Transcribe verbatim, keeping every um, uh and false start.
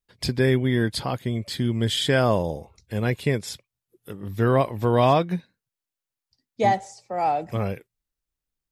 Today we are talking to Michelle, and I can't sp- Vir- Virag? Yes, Virag. All right.